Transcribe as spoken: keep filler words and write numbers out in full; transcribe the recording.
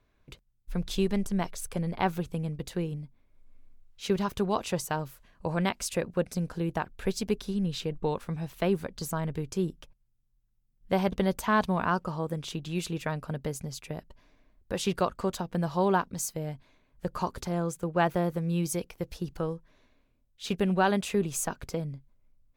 from Cuban to Mexican and everything in between. She would have to watch herself, or her next trip wouldn't include that pretty bikini she had bought from her favourite designer boutique. There had been a tad more alcohol than she'd usually drank on a business trip, but she'd got caught up in the whole atmosphere, the cocktails, the weather, the music, the people. She'd been well and truly sucked in.